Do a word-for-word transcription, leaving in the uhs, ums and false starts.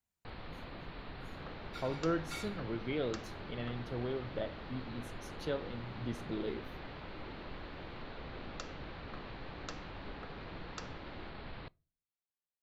Culbertson revealed in an interview that he is still in disbelief.